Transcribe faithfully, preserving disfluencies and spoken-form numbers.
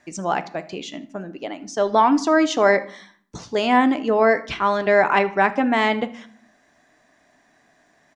reasonable expectation from the beginning. So long story short, plan your calendar. I recommend